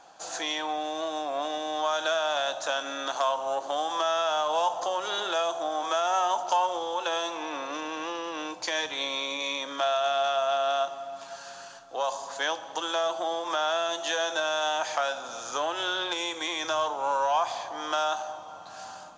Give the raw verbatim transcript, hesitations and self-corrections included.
ولا تنهرهما وقل لهما قولا كريما واخفض لهما جناح الذل من الرحمة